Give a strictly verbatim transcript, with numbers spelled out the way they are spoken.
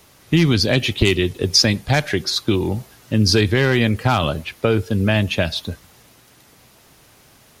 He was educated at Saint Patrick's School and Xaverian College, both in Manchester.